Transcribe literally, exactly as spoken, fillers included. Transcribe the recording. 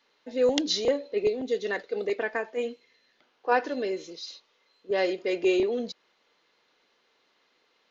Viu um dia, peguei um dia de neve, porque eu mudei pra cá tem quatro meses. E aí peguei um dia.